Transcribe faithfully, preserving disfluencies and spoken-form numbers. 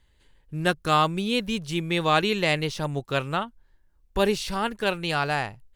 नाकामियें दी जिम्मेवारी लैने शा मुक्करना परेशान करने आह्‌ला ऐ।